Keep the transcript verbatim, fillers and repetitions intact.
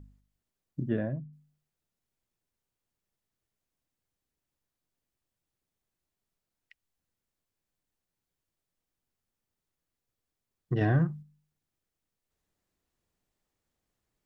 Ya. Ya.